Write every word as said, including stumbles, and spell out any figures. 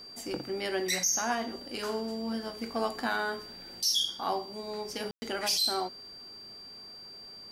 Esse primeiro aniversário, eu resolvi colocar alguns erros de gravação.